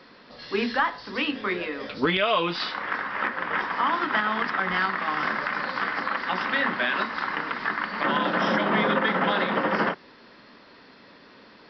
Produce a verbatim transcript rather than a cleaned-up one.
We've got three for you. Rios. All the vowels are now gone. I'll spin, Vanna. Come on, show me the big money.